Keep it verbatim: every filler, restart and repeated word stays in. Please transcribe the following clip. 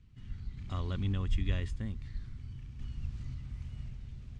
Uh, let me know what you guys think.